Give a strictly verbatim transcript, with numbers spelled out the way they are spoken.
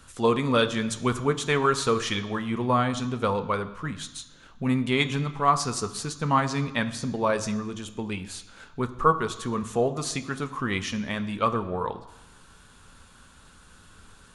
Floating legends with which they were associated were utilized and developed by the priests when engaged in the process of systemizing and symbolizing religious beliefs with purpose to unfold the secrets of creation and the other world.